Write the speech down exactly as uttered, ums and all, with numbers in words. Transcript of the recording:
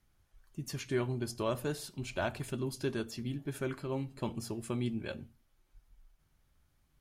Die Zerstörung des Dorfes und starke Verluste der Zivilbevölkerung konnten so vermieden werden.